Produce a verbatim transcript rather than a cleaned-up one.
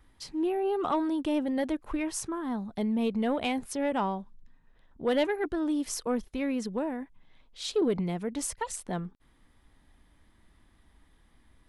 Miriam only gave another queer smile and made no answer at all. Whatever her beliefs or theories were, she would never discuss them.